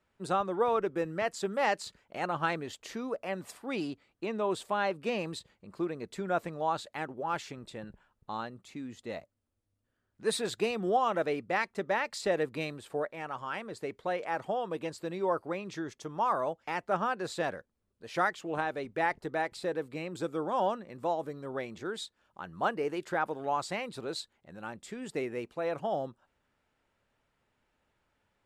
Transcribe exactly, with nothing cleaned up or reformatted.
On the road have been Mets and Mets. Anaheim is two and three in those five games, including a two nothing loss at Washington on Tuesday. This is game one of a back-to-back set of games for Anaheim as they play at home against the New York Rangers tomorrow at the Honda Center. The Sharks will have a back-to-back set of games of their own involving the Rangers. On Monday, they travel to Los Angeles, and then on Tuesday, they play at home